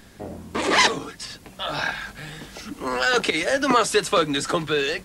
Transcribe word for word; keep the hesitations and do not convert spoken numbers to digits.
Okay, du machst jetzt Folgendes, Kumpel.